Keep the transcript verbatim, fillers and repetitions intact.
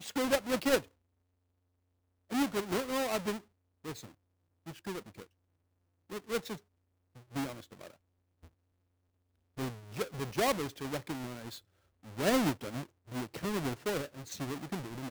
screwed up your kid. And you go, no, no, I've been, listen, you screwed up your kid. Let, let's just be honest about it. The, the job is to recognize where you've done it, be accountable for it, and see what you can do to